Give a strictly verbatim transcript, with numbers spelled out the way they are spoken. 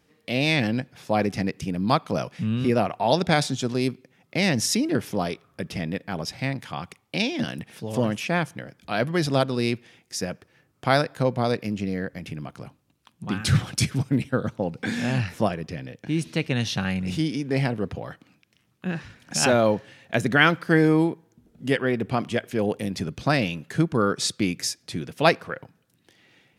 and flight attendant Tina Mucklow. Mm. He allowed all the passengers to leave, and senior flight attendant Alice Hancock and Florence, Florence Schaffner. Everybody's allowed to leave except pilot, co-pilot, engineer, and Tina Mucklow. Wow. The twenty-one-year-old uh, flight attendant. He's taking a shine. He They had rapport. Uh, so uh. as the ground crew get ready to pump jet fuel into the plane, Cooper speaks to the flight crew.